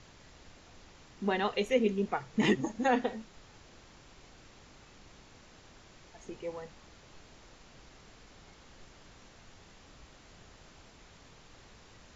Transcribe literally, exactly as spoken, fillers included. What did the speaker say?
Bueno, ese es Linkin Park. Así que bueno.